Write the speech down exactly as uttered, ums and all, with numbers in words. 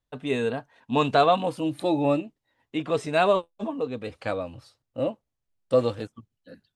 piedra, montábamos un fogón y cocinábamos lo que pescábamos, ¿no? Todos esos muchachos.